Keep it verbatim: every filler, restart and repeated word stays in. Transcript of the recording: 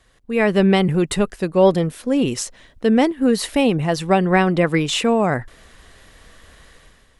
We are the men who took the golden fleece, the men whose fame has run round every shore.